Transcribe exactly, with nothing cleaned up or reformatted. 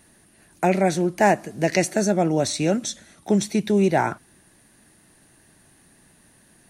El resultat d'aquestes avaluacions constituirà